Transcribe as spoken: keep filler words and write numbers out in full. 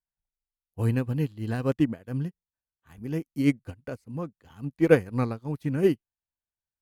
होइन भने लीलावती म्याडमले हामीलाई एक घन्टासम्म घामतिर हेर्न लगाउँछिन् है।